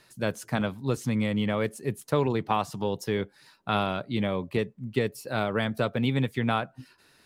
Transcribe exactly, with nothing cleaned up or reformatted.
that's kind of listening in, you know, it's it's totally possible to, uh, you know, get get uh, ramped up. And even if you're not